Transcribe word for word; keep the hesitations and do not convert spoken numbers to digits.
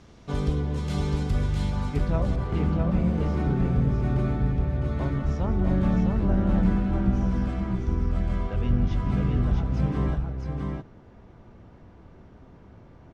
Getauft, getauft bist du und Sonne, Sonne, da bin ich wieder, wieder zu.